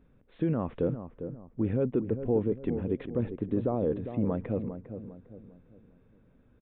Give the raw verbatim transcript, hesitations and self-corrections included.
Soon after, we heard that the poor victim had expressed a desire to see my cousin.